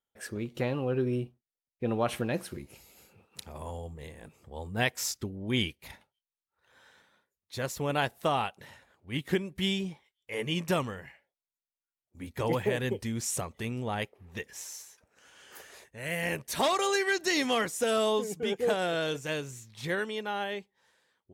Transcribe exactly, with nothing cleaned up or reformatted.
next week, Ken? What are we gonna watch for next week? Oh man. Well, next week, just when I thought we couldn't be any dumber, we go ahead and do something like this and totally redeem ourselves, because as Jeremy and I